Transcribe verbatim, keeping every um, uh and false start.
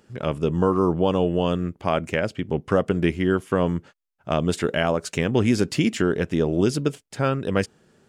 of the Murder one oh one podcast. People prepping to hear from uh, Mister Alex Campbell. He's a teacher at the Elizabethton. Am I